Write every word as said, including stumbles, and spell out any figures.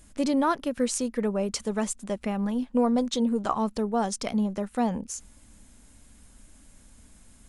They did not give her secret away to the rest of the family, nor mention who the author was to any of their friends.